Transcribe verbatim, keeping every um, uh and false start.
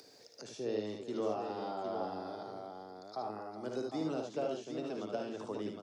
שכאילו המדדים להשקעה הראשונית הם עדיין נכונים.